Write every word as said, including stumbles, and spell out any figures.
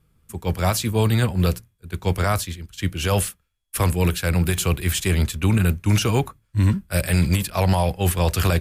voor coöperatiewoningen. Omdat de coöperaties in principe zelf verantwoordelijk zijn om dit soort investeringen te doen. En dat doen ze ook. Mm-hmm. Uh, en niet allemaal overal tegelijk